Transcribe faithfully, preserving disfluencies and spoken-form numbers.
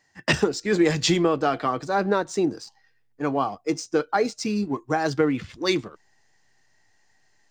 excuse me, at gmail dot com, because I have not seen this in a while. It's the iced tea with raspberry flavor.